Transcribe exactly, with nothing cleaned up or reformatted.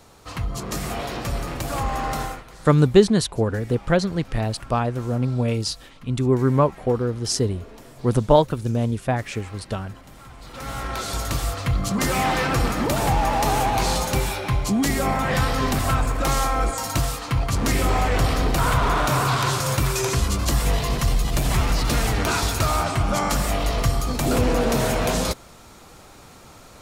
From the business quarter, they presently passed by the running ways into a remote quarter of the city, where the bulk of the manufactures was done.